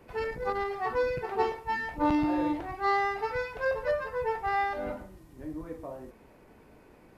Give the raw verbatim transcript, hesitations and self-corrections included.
Bien joué, pareil.